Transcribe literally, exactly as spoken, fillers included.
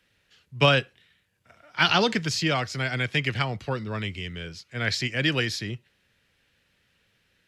But I, I look at the Seahawks and I, and I think of how important the running game is. And I see Eddie Lacy